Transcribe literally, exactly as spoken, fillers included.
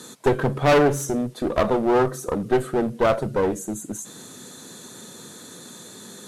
The comparison to other works on different databases is